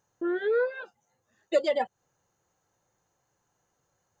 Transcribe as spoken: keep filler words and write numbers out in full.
อืม เดี๋ยว ๆ ๆ